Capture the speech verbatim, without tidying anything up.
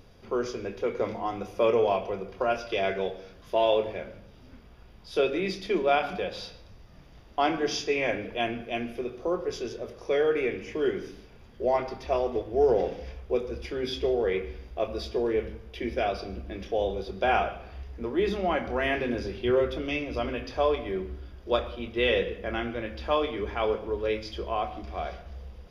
person that took him on the photo op where the press gaggle followed him. So these two leftists understand, and, and for the purposes of clarity and truth, want to tell the world what the true story of the story of two thousand twelve is about. And the reason why Brandon is a hero to me is I'm going to tell you what he did, and I'm going to tell you how it relates to Occupy.